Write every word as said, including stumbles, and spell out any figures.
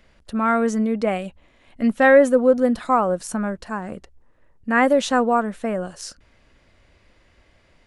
Tomorrow is a new day, and fair is the woodland hall of summer tide. Neither shall water fail us.